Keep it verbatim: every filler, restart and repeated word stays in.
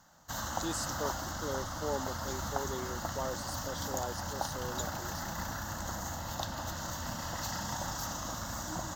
This particular form of encoding requires a specialized cursor mechanism.